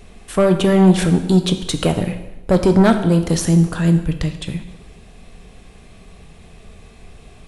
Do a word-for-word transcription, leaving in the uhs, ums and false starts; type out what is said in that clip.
for a journey from Egypt together, but did not leave the same kind protector.